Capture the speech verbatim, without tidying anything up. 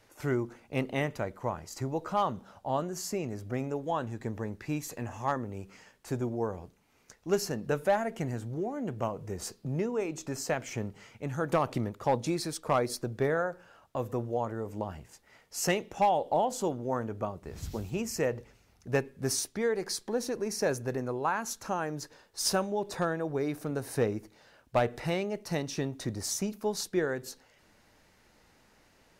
through an Antichrist who will come on the scene as being the one who can bring peace and harmony to the world. Listen, the Vatican has warned about this New Age deception in her document called Jesus Christ, the Bearer of the Water of Life. Saint Paul also warned about this when he said that the Spirit explicitly says that in the last times some will turn away from the faith by paying attention to deceitful spirits